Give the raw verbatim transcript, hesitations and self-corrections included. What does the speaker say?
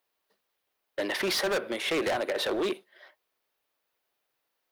لان في سبب من الشيء اللي انا قاعد اسويه.